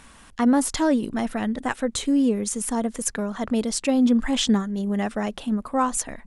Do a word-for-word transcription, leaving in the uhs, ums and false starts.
I must tell you, my friend, that for two years the sight of this girl had made a strange impression on me whenever I came across her.